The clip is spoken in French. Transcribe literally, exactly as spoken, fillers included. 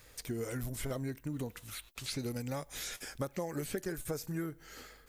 parce qu'elles vont faire mieux que nous dans tous ces domaines-là. Maintenant, le fait qu'elles fassent mieux